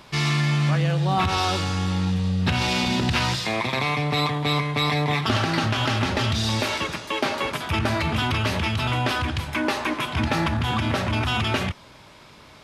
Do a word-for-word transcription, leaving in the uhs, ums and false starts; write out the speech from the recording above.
for your love.